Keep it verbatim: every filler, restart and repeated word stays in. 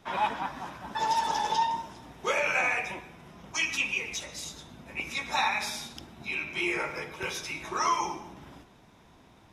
Well, lad, we'll give you a test. And if you pass, you'll be on the Krusty Crew.